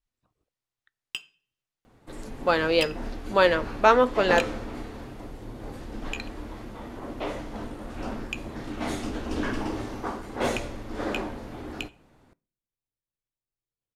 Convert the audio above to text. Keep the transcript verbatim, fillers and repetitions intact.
Bueno, bien. Bueno, vamos con la...